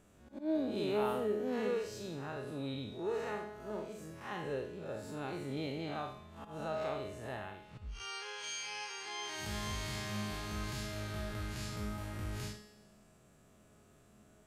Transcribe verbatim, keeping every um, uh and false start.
一行日吸引他的注意力，不会像那种一直看着一本书啊，一直念念到不知道焦点是在哪里。